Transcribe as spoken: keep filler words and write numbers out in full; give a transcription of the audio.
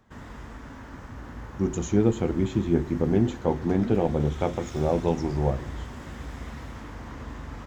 Dotació de servicis i equipaments que augmenten el benestar personal dels usuaris.